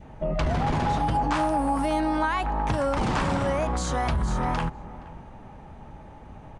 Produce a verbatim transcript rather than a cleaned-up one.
Keep moving like a bullet train.